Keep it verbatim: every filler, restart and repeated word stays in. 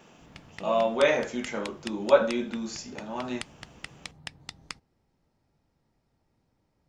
Uh, where have you traveled to? What do you do see? I don't want it.